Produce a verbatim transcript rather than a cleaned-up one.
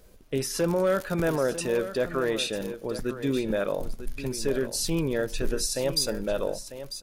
A similar commemorative decoration was the Dewey Medal, considered senior to the Sampson Medal.